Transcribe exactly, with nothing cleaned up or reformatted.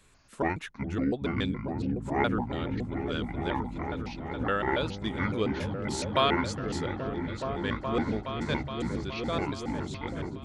French controlled the Indians and fraternized with them in their confederation, whereas the English despised the settlers and made little attempt to disguise themselves.